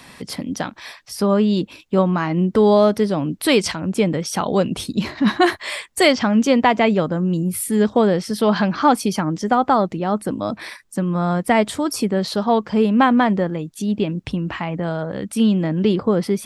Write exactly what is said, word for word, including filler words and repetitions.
成长，所以有蛮多这种最常见的小问题最常见大家有的迷思，或者是说很好奇想知道到底要怎么怎么在初期的时候可以慢慢的累积一点品牌的经营能力，或者是